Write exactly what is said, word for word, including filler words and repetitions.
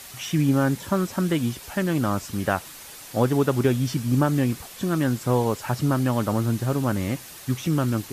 육십이만 천삼백이십팔 명이 나왔습니다. 어제보다 무려 이십이만 명이 폭증하면서 사십만 명을 넘어선 지 하루 만에 육십만 명대